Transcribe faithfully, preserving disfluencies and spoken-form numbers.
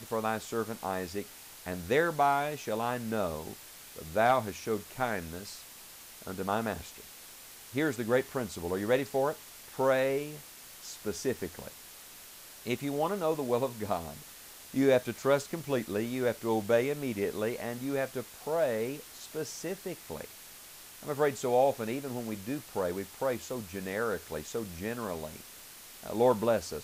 for thy servant Isaac, and thereby shall I know that thou hast showed kindness unto my master. Here's the great principle. Are you ready for it? Pray specifically. If you want to know the will of God, you have to trust completely, you have to obey immediately, and you have to pray specifically. I'm afraid so often, even when we do pray, we pray so generically, so generally. Uh, Lord bless us.